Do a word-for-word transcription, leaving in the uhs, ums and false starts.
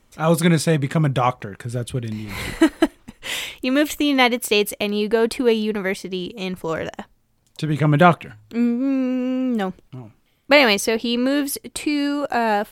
I was going to say become a doctor because that's what Indians do. You move to the United States and you go to a university in Florida. To become a doctor? Mm, no. Oh. But anyway, so he moves to uh,